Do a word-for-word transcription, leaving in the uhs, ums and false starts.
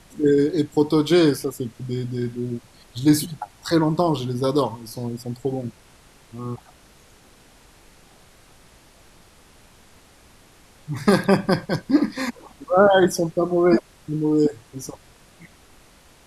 et, et Proto-J, ça c'est des, des- des- je les suis depuis très longtemps, je les adore, ils sont, ils sont trop bons. Euh, ouais, ils sont pas mauvais, ils sont mauvais. Ils sont